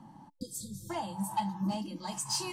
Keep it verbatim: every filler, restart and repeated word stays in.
It's your friends and Megan likes cheer.